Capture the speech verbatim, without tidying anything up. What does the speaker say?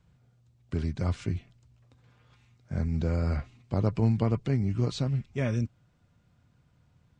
Billy Duffy. And uh, bada boom, bada bing. You got something? Yeah, then.